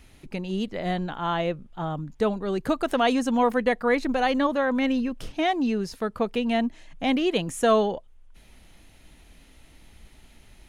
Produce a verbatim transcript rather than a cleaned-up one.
you can eat, and I um, don't really cook with them. I use them more for decoration, but I know there are many you can use for cooking and, and eating. So